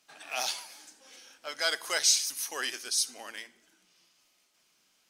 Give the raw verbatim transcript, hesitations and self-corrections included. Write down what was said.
Uh, I've got a question for you this morning.